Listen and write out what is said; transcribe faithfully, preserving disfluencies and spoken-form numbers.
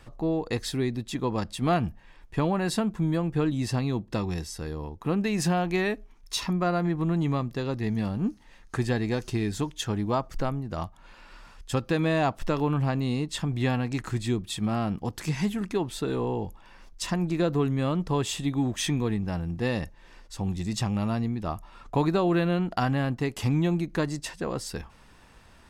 받고 엑스레이도 찍어봤지만 병원에선 분명 별 이상이 없다고 했어요. 그런데 이상하게 찬바람이 부는 이맘때가 되면 그 자리가 계속 저리고 아프답니다. 저 때문에 아프다고는 하니 참 미안하기 그지없지만 어떻게 해줄 게 없어요. 찬기가 돌면 더 시리고 욱신거린다는데 성질이 장난 아닙니다. 거기다 올해는 아내한테 갱년기까지 찾아왔어요.